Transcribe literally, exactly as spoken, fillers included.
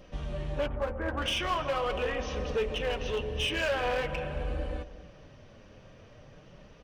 That's my favorite show nowadays since they canceled Jack.